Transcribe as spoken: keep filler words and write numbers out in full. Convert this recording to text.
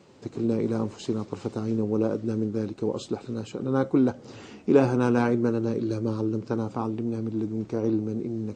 تكلنا إلى أنفسنا طرفة عين ولا أدنى من ذلك وأصلح لنا شأننا كله. إلهنا لا علم لنا إلا ما علمتنا فعلمنا من لدنك علما إنك